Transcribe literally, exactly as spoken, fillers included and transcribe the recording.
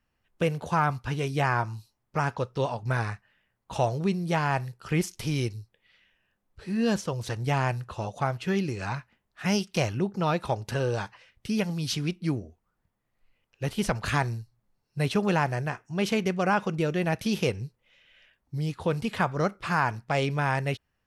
เป็นความพยายามปรากฏตัวออกมาของวิญญาณคริสตินเพื่อส่งสัญญาณขอความช่วยเหลือให้แก่ลูกน้อยของเธอที่ยังมีชีวิตอยู่และที่สำคัญในช่วงเวลานั้นน่ะไม่ใช่เดโบราคนเดียวด้วยนะที่เห็นมีคนที่ขับรถผ่านไปมาใน